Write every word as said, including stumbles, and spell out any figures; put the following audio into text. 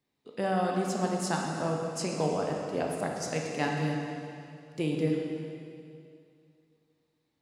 Og lige tage mig lidt sammen og tænke over, at jeg faktisk rigtig gerne vil date